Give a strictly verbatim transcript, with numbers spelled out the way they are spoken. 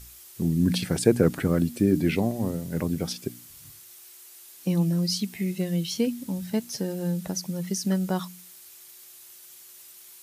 multifacette, à la pluralité des gens et à leur diversité. Et on a aussi pu vérifier, en fait, euh, parce qu'on a fait ce même parcours